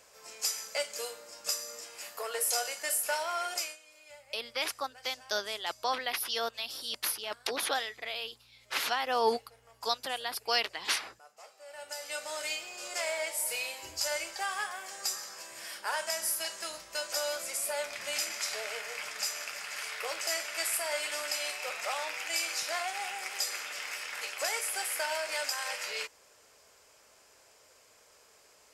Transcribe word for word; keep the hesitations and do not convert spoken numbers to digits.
El descontento de la población egipcia puso al rey Farouk contra las cuerdas. Adesso è tutto così semplice, con te che sei l'unico complice di questa storia magica.